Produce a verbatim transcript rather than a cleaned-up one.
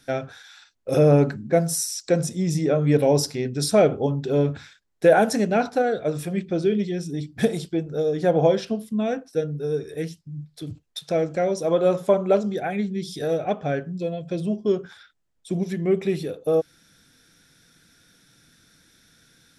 ja, äh, ganz, ganz easy irgendwie rausgehen. Deshalb. Und äh, der einzige Nachteil, also für mich persönlich ist, ich, ich bin, äh, ich habe Heuschnupfen halt, dann äh, echt to- total Chaos, aber davon lasse ich mich eigentlich nicht äh, abhalten, sondern versuche so gut wie möglich äh,